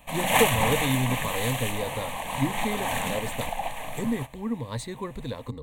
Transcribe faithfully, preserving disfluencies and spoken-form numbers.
എപ്പോൾ മഴ പെയ്യുമെന്ന് പറയാൻ കഴിയാത്ത യു കെയിലെ കാലാവസ്ഥ എന്നെ എപ്പോഴും ആശയക്കുഴപ്പത്തിലാക്കുന്നു.